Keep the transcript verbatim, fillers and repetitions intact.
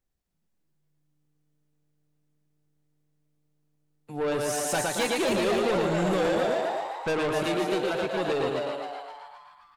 Pues aquí que veo no, pero sí vi el tráfico de